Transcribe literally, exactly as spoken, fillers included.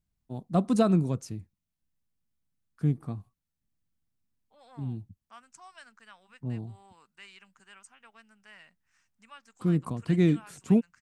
어, 나쁘지 않은 것 같지? 그니까. 어, 어. 응, 나는 처음에는 그냥 오백 어. 내고 내 이름 그대로 살려고 했는데 네 말 듣고 나니까 그니까 되게 브랜딩을 할 수가 좋은 있는